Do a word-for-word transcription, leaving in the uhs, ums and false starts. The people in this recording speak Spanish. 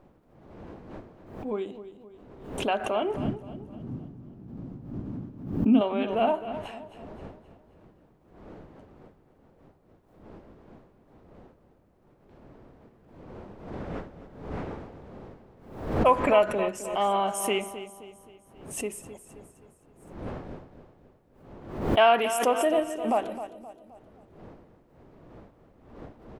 Uy, ¿Platón? No, ¿verdad? Sócrates. Ah, sí. Sí, sí. Aristóteles, vale.